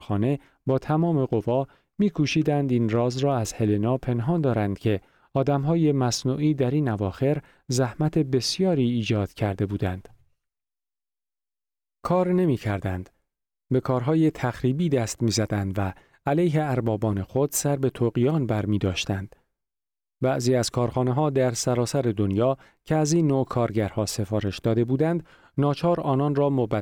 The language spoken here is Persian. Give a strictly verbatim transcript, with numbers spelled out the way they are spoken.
خانه با تمام قوا می‌کوشیدند این راز را از هلنا پنهان دارند که آدم‌های مصنوعی در این اواخر زحمت بسیاری ایجاد کرده بودند. کار نمی‌کردند. به کارهای تخریبی دست می‌زدند و علیه اربابان خود سر به طغیان برمی‌داشتند. بعضی از کارخانه‌ها در سراسر دنیا که از این نوع کارگرها سفارش داده بودند، ناچار آنان را مبدل